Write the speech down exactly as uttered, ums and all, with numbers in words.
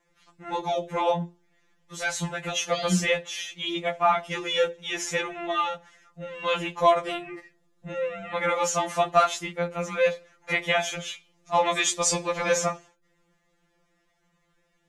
uma GoPro, pusesse um daqueles capacetes e epá, aquilo ia, ia ser uma, uma recording, uma gravação fantástica, estás a ver? O que é que achas? Alguma vez te passou pela cabeça?